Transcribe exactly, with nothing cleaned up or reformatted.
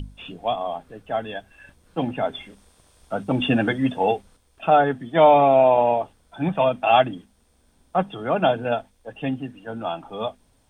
喜欢啊，在家里种下去，啊，种起那个芋头，它比较很少打理，它主要呢是天气比较暖和，